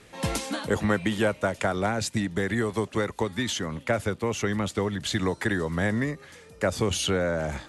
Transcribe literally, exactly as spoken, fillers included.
Έχουμε μπει για τα καλά στην περίοδο του air condition. Κάθε τόσο είμαστε όλοι ψιλοκρυωμένοι, καθώς ε,